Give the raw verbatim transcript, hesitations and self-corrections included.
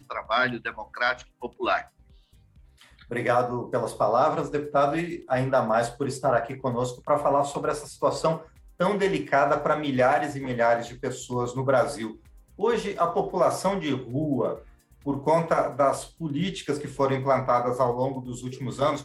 trabalho democrático e popular. Obrigado pelas palavras, deputado, e ainda mais por estar aqui conosco para falar sobre essa situação tão delicada para milhares e milhares de pessoas no Brasil. Hoje, a população de rua, por conta das políticas que foram implantadas ao longo dos últimos anos,